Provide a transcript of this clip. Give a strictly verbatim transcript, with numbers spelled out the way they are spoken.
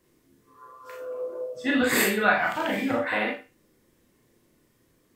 She looking at you like, are you okay?